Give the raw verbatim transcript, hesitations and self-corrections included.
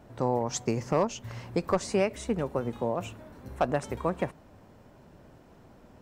το στήθος, είκοσι έξι είναι ο κωδικός, φανταστικό και αυτό.